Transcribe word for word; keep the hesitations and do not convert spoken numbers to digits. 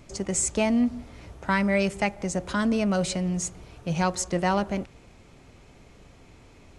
To the skin, primary effect is upon the emotions. It helps develop an